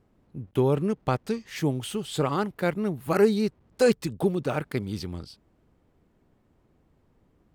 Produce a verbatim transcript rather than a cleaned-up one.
دورنہٕ پتہٕ شوٚنگ سُہ سران کرنہٕ ورٲیی تٔتھۍ گُمہ دار قمیضہ منٛز۔